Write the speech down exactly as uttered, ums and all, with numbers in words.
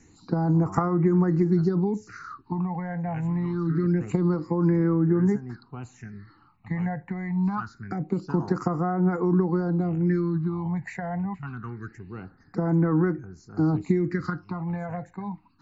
Tan kaudi majigi jabut uno kaya nangni ujunik himekoni ujunik kinatuina apikuti kakanga uno kaya nangni ujumik sanut tan Rick kiuti katang nerako